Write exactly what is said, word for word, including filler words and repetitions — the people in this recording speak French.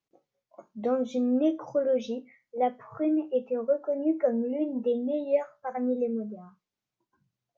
Dans une nécrologie, la prune était reconnue comme l'une des meilleures parmi les modernes.